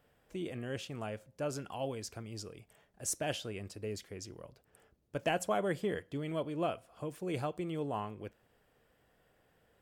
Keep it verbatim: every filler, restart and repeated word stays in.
Healthy and nourishing life doesn't always come easily, especially in today's crazy world. But that's why we're here, doing what we love, hopefully helping you along with